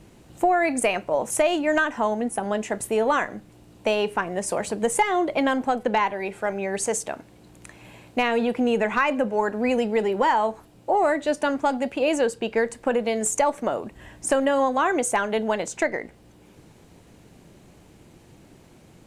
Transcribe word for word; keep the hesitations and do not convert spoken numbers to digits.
For example, say you're not home and someone trips the alarm. They find the source of the sound and unplug the battery from your system. Now you can either hide the board really, really well, or just unplug the piezo speaker to put it in stealth mode, so no alarm is sounded when it's triggered.